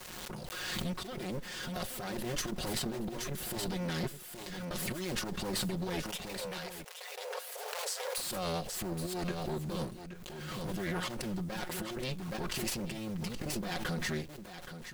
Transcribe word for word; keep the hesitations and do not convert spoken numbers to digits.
including a five inch replaceable butcher folding knife, a three inch replaceable blade knife, saw for wood or bone. Whether you're hunting the back forty or chasing game deep in the backcountry,